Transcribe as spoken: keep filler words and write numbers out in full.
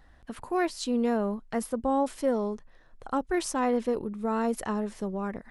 Of course, you know, as the ball filled, the upper side of it would rise out of the water.